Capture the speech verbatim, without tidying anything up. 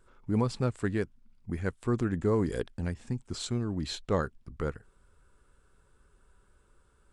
We must not forget we have further to go yet, and I think the sooner we start, the better.